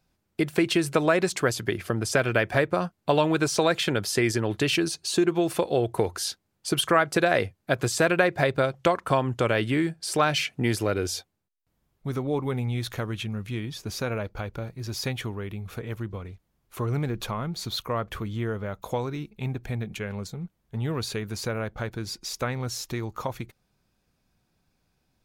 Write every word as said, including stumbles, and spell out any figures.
It features the latest recipe from the Saturday paper, along with a selection of seasonal dishes suitable for all cooks. Subscribe today at the saturday paper dot com dot a u slash newsletters. With award-winning news coverage and reviews, the Saturday paper is essential reading for everybody. For a limited time, subscribe to a year of our quality, independent journalism, and you'll receive the Saturday paper's stainless steel coffee